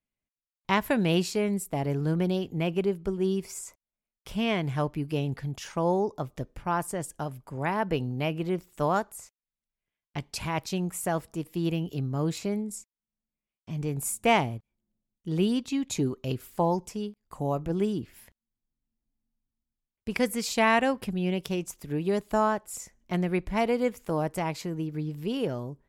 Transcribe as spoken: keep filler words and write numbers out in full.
Affirmations that illuminate negative beliefs can help you gain control of the process of grabbing negative thoughts, attaching self-defeating emotions, and instead lead you to a faulty core belief. Because the shadow communicates through your thoughts, and the repetitive thoughts actually reveal